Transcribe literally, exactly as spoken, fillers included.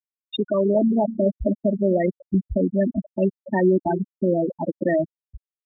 Trigolion Roberts a Safleoedd yn peilio'n effaith cau y banc lleol ar y dref.